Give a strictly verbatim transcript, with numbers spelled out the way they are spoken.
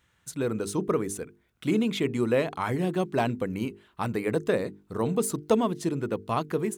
ஆஃபீஸ்ல இருந்த supervisor cleaning ஷெட்யூல அழகா பிளான் பண்ணி அந்த இடத்த ரொம்ப சுத்தமா வச்சிருந்தத பாக்கவே